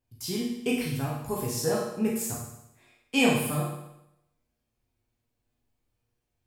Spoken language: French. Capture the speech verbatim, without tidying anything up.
utile, écrivain, professeur, médecin. Et enfin,